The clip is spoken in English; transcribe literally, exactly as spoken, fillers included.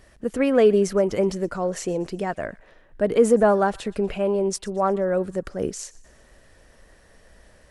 The three ladies went into the Colosseum together, but Isabel left her companions to wander over the place.